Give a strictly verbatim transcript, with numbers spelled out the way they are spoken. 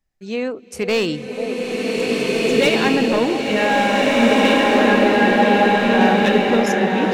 You today. Today I'm at home uh, in the lake. Um, I live close to the beach.